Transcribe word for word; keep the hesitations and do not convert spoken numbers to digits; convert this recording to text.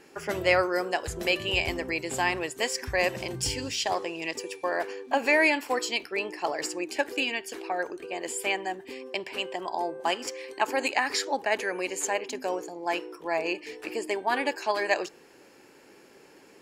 from their room that was making it in the redesign was this crib and two shelving units, which were a very unfortunate green color. So we took the units apart, we began to sand them and paint them all white. Now for the actual bedroom, we decided to go with a light gray because they wanted a color that was